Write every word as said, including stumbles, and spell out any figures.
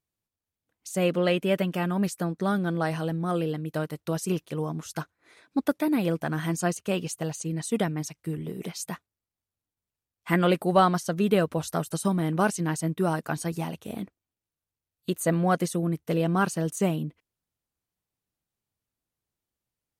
Sable ei tietenkään omistanut langanlaihalle mallille mitoitettua silkkiluomusta, mutta tänä iltana hän saisi keikistellä siinä sydämensä kyllyydestä. Hän oli kuvaamassa videopostausta someen varsinaisen työaikansa jälkeen. Itse muotisuunnittelija Marcel Zane